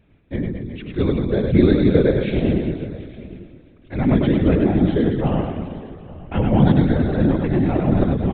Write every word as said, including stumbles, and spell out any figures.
Feeling that feeling of that shit. And I'm gonna take right now and say, I want to do that, but I don't know.